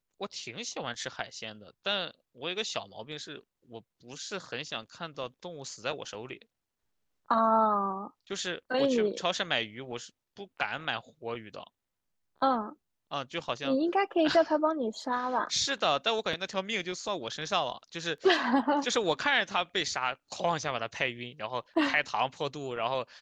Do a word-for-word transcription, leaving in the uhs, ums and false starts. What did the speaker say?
我挺喜欢吃海鲜的，但我有个小毛病是，我不是很想看到动物死在我手里。哦，就是我去所以超市买鱼，我是不敢买活鱼的。嗯，啊，就好像你应该可以叫他帮你杀吧。是的，但我感觉那条命就算我身上了，就是就是我看着他被杀，哐一下把他拍晕，然后开膛破肚，然后